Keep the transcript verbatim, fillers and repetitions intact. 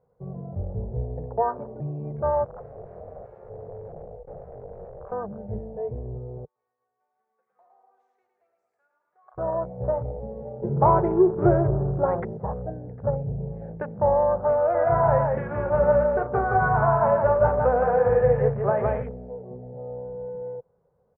and quietly drop on his face. His body blurs like softened clay before her eyes. To her surprise, a leopard in his place.